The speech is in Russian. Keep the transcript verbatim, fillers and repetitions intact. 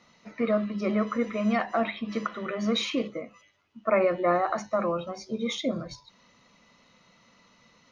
Вперед бдели укрепления архитектуры защиты, проявляя осторожность и решимость.